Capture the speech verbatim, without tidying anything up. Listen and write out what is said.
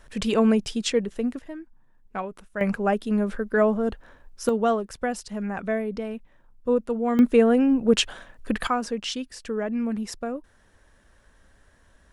Did he only teach her to think of him? Not with the frank liking of her girlhood, so well expressed to him that very day, but with the warm feeling which could cause her cheeks to redden when he spoke?